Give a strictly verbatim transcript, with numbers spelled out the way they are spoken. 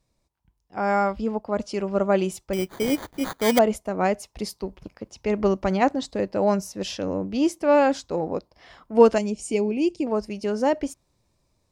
В его квартиру ворвались полицейские, чтобы арестовать преступника. Теперь было понятно, что это он совершил убийство, что вот, вот они все улики, вот видеозапись.